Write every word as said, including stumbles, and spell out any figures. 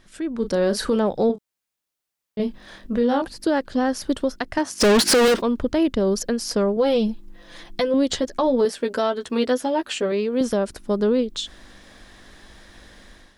Freebooters who now openly belonged to a class which was accustomed to live on potatoes and store whey, and which had always regarded meat as a luxury reserved for the rich.